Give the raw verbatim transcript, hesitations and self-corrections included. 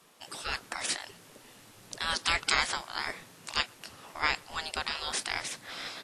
exact person. And there's dark guys over there, like right when you go down those stairs.